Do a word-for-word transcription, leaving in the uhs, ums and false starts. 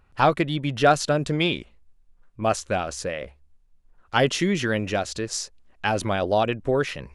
How could ye be just unto me? Must thou say. I choose your injustice as my allotted portion.